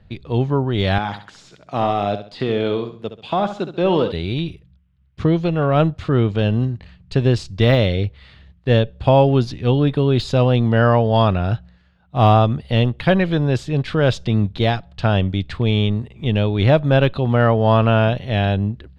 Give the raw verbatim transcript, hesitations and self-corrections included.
He overreacts uh, to the possibility, proven or unproven to this day, that Paul was illegally selling marijuana, um, and kind of in this interesting gap time between, you know, we have medical marijuana and